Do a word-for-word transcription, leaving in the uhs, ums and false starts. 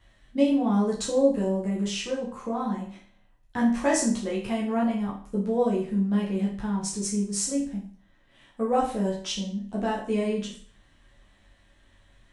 Meanwhile the tall girl gave a shrill cry, and presently came running up the boy whom Maggie had passed as he was sleeping, a rough urchin about the age of